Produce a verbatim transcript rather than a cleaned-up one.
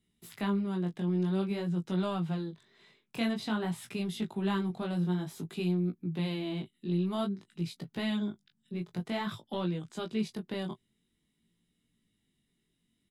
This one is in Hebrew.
הסכמנו על הטרמינולוגיה הזאת או לא, אבל כן אפשר להסכים שכולנו כל הזמן עסוקים בללמוד, להשתפר, להתפתח או לרצות להשתפר.